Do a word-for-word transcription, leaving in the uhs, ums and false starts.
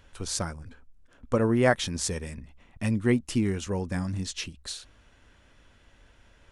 'Twas silent, but a reaction set in, and great tears rolled down his cheeks.